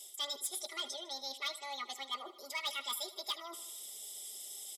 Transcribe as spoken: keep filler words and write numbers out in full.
Ça m'est difficile, c'est comment dire, mais je pense qu'il y a besoin d'amour. Il doit être remplacé, les thermos.